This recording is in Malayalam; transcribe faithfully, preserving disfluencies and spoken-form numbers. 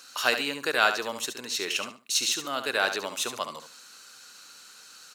ഹരിയങ്ക രാജവംശത്തിനു ശേഷം ശിശുനാഗ രാജവംശം വന്നു.